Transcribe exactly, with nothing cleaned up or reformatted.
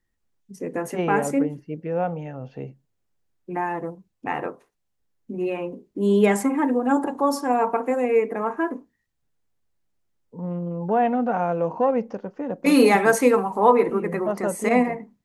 ¿Se te hace Sí, al fácil? principio da miedo, sí. Claro, claro. Bien. ¿Y haces alguna otra cosa aparte de trabajar? Mm, bueno, a los hobbies te refieres, por Sí, algo ejemplo, así como hobby, algo que sí, te un guste pasatiempo. hacer.